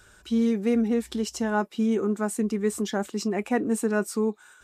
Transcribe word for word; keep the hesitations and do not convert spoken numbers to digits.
Wem hilft Lichttherapie und was sind die wissenschaftlichen Erkenntnisse dazu?